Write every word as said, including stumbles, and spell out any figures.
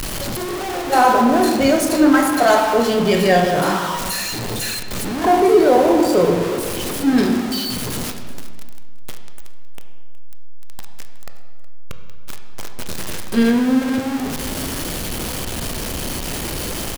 Meu Deus, como é mais prático hoje em dia viajar. Maravilhoso. Hum. Hum.